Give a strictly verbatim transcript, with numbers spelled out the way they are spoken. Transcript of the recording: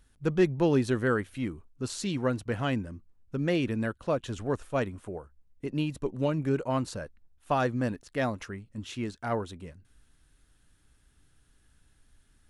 The big bullies are very few. The sea runs behind them. The maid in their clutch is worth fighting for. It needs but one good onset, five minutes gallantry, and she is ours again.